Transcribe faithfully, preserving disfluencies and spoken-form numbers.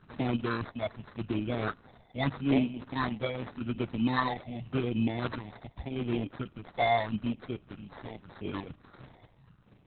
find those muscles to go work. Once we find those to the different models, we'll build modules to pull the encrypted file and decrypt it and store it.